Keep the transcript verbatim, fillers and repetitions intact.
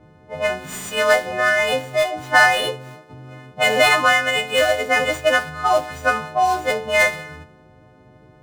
You was nice inside, and then what I'm gonna do is I'm just gonna poke some holes in here.